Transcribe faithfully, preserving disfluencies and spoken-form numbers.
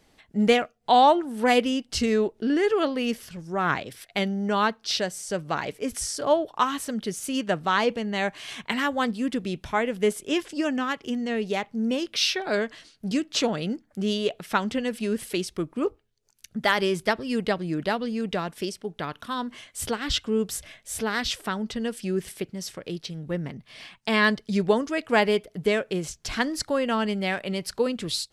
They're all ready to literally thrive and not just survive. It's so awesome to see the vibe in there. And I want you to be part of this. If you're not in there yet, make sure you join the Fountain of Youth Facebook group. That is www.facebook.com slash groups slash Fountain of Youth Fitness for Aging Women. And you won't regret it. There is tons going on in there, and it's going to